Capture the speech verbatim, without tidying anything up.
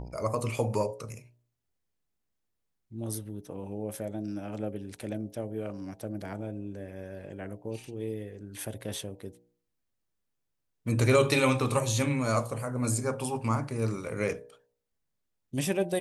علاقات الحب اكتر يعني. مظبوط. اه هو فعلا اغلب الكلام بتاعه بيبقى معتمد على ال- العلاقات والفركشة وكده. انت كده قلت لي لو انت بتروح الجيم اكتر حاجه مزيكا بتظبط معاك هي الراب. مش الراب